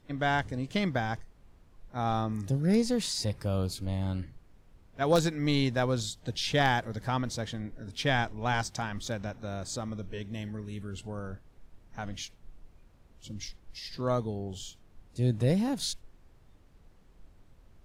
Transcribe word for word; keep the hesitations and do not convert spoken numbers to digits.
came back, and he came back. Um, the Rays are sickos, man. That wasn't me. That was the chat or the comment section. Or the chat last time said that the some of the big name relievers were having sh- some sh- struggles. Dude, they have. St-